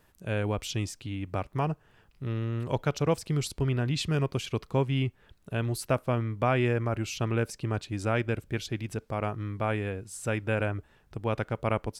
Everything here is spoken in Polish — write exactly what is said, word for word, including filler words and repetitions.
Łaprzyński, Bartman. O Kaczorowskim już wspominaliśmy, no to środkowi Mustafa Mbaje, Mariusz Szamlewski, Maciej Zajder. W pierwszej lidze para Mbaje z Zajderem to była taka para pod,